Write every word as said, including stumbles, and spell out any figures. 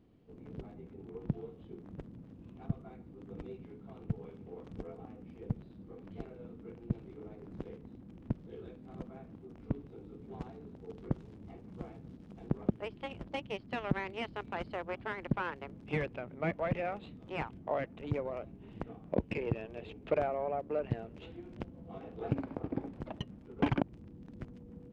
The united in World War Two. Halifax was the major convoy for Allied ships from Canada, Britain, and the United States. They left Halifax with troops and supplies for Britain and France and Russia. They think, think he's still around here someplace, so we're trying to find him. Here at the White House? Yeah. All right, yeah, well, okay then, let's put out all our bloodhounds.